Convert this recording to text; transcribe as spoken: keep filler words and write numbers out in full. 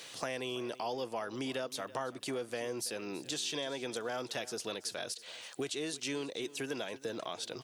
planning all of our meetups, our barbecue events, and just shenanigans around Texas Linux Fest, which is June eighth through the ninth in Austin.